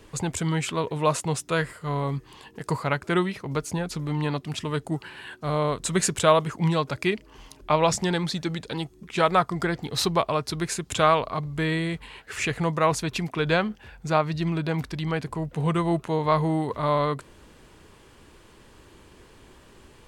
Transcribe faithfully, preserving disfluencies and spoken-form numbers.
vlastně přemýšlel o vlastnostech jako charakterových obecně, co by mě na tom člověku, co bych si přál, abych uměl taky. A vlastně nemusí to být ani žádná konkrétní osoba, ale co bych si přál, aby všechno bral s větším klidem. Závidím lidem, kteří mají takovou pohodovou povahu,